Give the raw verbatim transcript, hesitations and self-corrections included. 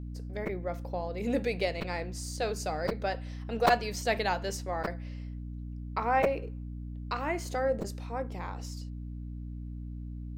It's very rough quality in the beginning. I'm so sorry, but I'm glad that you've stuck it out this far. I I started this podcast